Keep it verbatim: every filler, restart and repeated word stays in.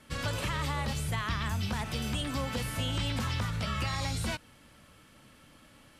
Paghaharap sa matinding hugasin, nagalang sa